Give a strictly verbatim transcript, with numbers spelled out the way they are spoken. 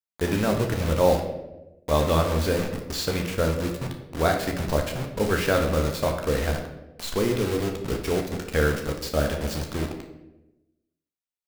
They did not look at him at all, while Don Jose, the semi-translucent, waxy complexion, overshadowed by the soft gray hat, swayed a little to the jolt of the carriage by the side of Missus Gould.